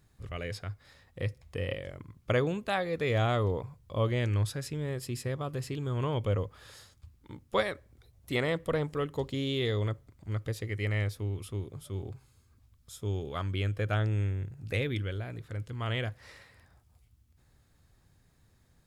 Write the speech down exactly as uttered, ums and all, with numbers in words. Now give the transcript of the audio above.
naturaleza. Este, pregunta que te hago, ok, no sé si, me, si sepas decirme o no, pero pues tienes, por ejemplo, el coquí, una, una especie que tiene su, su, su, su ambiente tan débil, ¿verdad? En diferentes maneras.